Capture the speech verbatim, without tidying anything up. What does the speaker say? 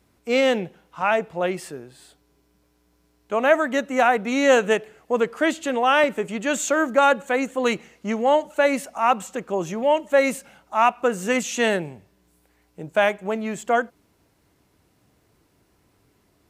in high places. Don't ever get the idea that, well, the Christian life, if you just serve God faithfully, you won't face obstacles. You won't face opposition. In fact, when you start